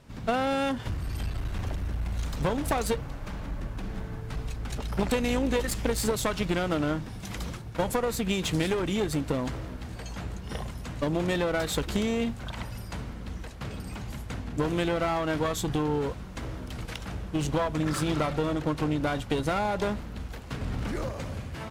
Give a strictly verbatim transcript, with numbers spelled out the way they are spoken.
Ah, vamos fazer... Não tem nenhum deles que precisa só de grana, né? Vamos fazer o seguinte, melhorias então. Vamos melhorar isso aqui. Vamos melhorar o negócio do... Dos goblinzinhos dar dano contra unidade pesada.